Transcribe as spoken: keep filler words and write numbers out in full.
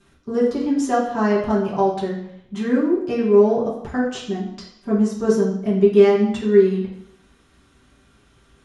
lifted himself high upon the altar, drew a roll of parchment from his bosom, and began to read.